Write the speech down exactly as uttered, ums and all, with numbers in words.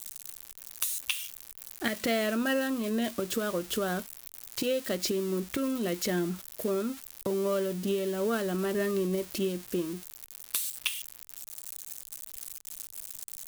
Atera ma rangine ocwak ocwak tye ka cimo tung lacam kun ongolo dye lawala ma rangine tye pink.